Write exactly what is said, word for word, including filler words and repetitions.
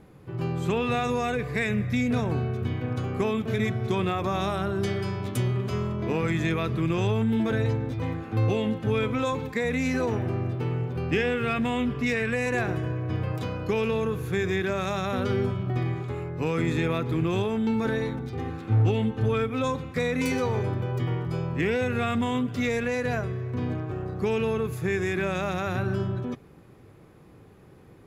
Soldado argentino con cripto naval, hoy lleva tu nombre un pueblo querido, tierra montielera, color federal. Hoy lleva tu nombre un pueblo querido, tierra montielera, color federal.